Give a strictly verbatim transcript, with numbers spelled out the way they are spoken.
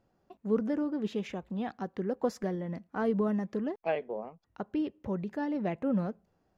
වෘද්ධ රෝග විශේෂඥ අතුල කොස්ගල්ලන. ආයුබෝවන් අතුල. ආයුබෝවන්. අපි පොඩි කාලේ වැටුනොත්